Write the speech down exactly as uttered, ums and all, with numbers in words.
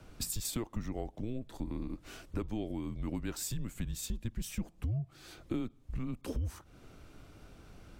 investisseurs que je rencontre, euh, d'abord euh, me remercient, me félicitent, et puis surtout euh, trouvent